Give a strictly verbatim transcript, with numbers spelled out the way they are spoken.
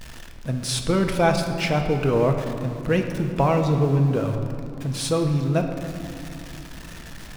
and spurred fast the chapel door, and brake the bars of a window, and so he leapt